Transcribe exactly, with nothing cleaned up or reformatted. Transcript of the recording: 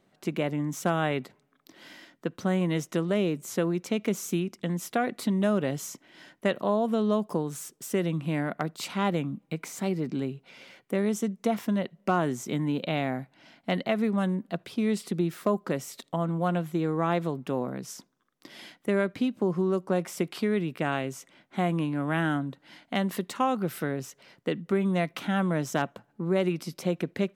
to get inside. The plane is delayed, so we take a seat and start to notice that all the locals sitting here are chatting excitedly. There is a definite buzz in the air, and everyone appears to be focused on one of the arrival doors. There are people who look like security guys hanging around, and photographers that bring their cameras up ready to take a picture